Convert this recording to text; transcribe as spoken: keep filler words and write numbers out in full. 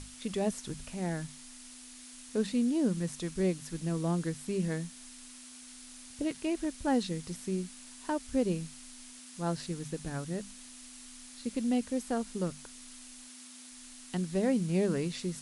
She dressed with care, though she knew Mister Briggs would no longer see her. But it gave her pleasure to see how pretty, while she was about it, she could make herself look. And very nearly she